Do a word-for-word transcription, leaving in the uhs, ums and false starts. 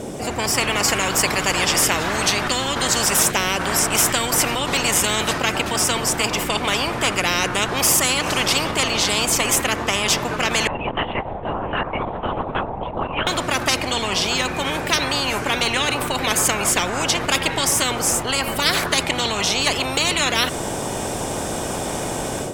O Conselho Nacional de Secretarias de Saúde, todos os estados estão se mobilizando para que possamos ter de forma integrada um centro de inteligência estratégico para a melhoria da gestão na atenção à saúde, olhando para a tecnologia como um caminho para melhor informação em saúde, para que possamos levar tecnologia e melhorar